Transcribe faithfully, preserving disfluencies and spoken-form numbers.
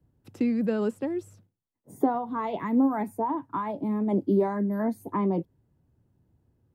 to the listeners? So, hi, I'm Marissa. I am an E R nurse. I'm a